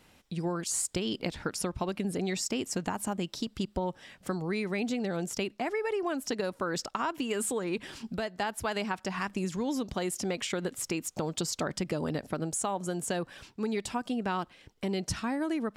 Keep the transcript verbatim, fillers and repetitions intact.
your state. It hurts the Republicans in your state. So that's how they keep people from rearranging their own state. Everybody wants to go first, obviously, but that's why they have to have these rules in place to make sure that states don't just start to go in it for themselves. And so when you're talking about an entirely Republican